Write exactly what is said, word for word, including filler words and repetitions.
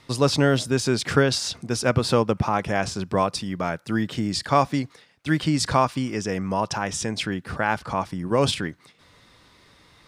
Listeners, this is Chris. This episode of the podcast is brought to you by Three Keys Coffee. Three Keys Coffee is a multi-sensory craft coffee roastery.